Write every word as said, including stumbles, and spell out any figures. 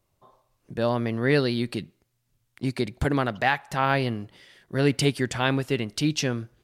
Bill, I mean, really, you could you could put them on a back tie and really take your time with it and teach them